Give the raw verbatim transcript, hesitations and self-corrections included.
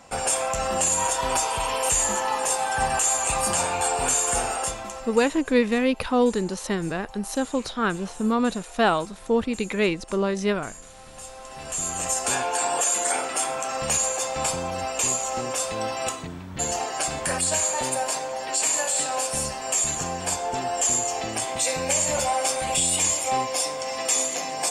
The weather grew very cold in December, and several times the thermometer fell to forty degrees below zero.